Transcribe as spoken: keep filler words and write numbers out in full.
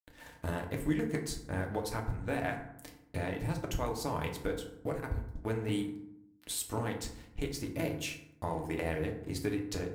Uh, if we look at uh, what's happened there, uh, it has got twelve sides, but what happened when the sprite hits the edge of the area is that it uh,